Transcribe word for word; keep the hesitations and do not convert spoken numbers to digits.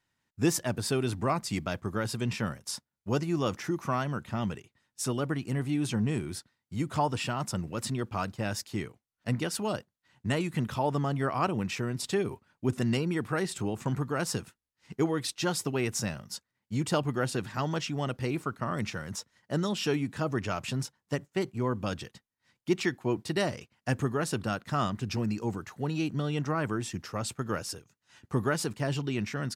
This episode is brought to you by Progressive Insurance. Whether you love true crime or comedy, celebrity interviews or news, you call the shots on what's in your podcast queue. And guess what? Now you can call them on your auto insurance too with the Name Your Price tool from Progressive. It works just the way it sounds. You tell Progressive how much you want to pay for car insurance, and they'll show you coverage options that fit your budget. Get your quote today at Progressive dot com to join the over twenty-eight million drivers who trust Progressive. Progressive Casualty Insurance